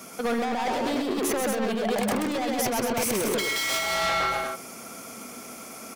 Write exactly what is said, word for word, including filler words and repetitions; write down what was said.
ರಾಜಬೀದಿ ಉತ್ಸವದೊಂದಿಗೆ ಅದ್ದೂರಿಯಾಗಿ ಸ್ವಾಗತಿಸಿದರು.